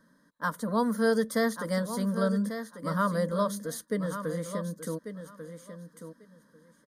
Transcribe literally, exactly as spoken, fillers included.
After one further test After against England, test against Mohammed England, lost the spinner's Mohammed position to...